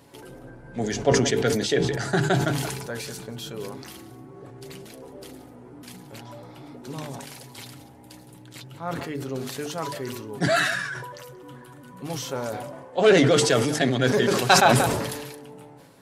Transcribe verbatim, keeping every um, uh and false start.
Mówisz, poczuł się pewny siebie. Tak się skończyło. No. Arcade Room, chcę już Arcade Room. Muszę. Olej gościa, wrzucaj monetę i chodź.